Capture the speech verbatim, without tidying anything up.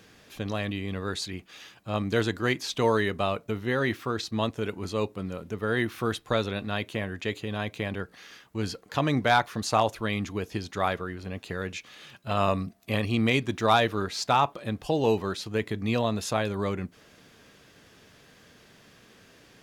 Finlandia University. Um, there's a great story about the very first month that it was open. The, the very first president, Nycander, J K Nycander, was coming back from South Range with his driver. He was in a carriage, um, and he made the driver stop and pull over so they could kneel on the side of the road and